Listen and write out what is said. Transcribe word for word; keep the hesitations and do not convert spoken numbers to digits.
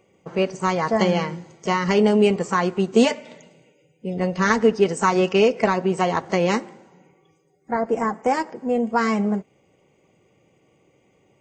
phết sai giả tè cha hay nâng miên sai pi tiết nhưng đằng thá cứ chia sai dây kế cái pi sai giả tè á cái pi áp tét miên vài mình